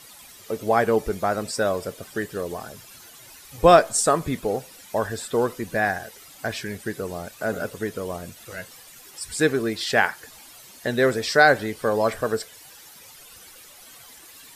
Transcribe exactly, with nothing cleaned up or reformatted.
like wide open by themselves at the free throw line. But some people are historically bad at shooting free throw line at, at the free throw line. Correct. Specifically Shaq. And there was a strategy for a large part of his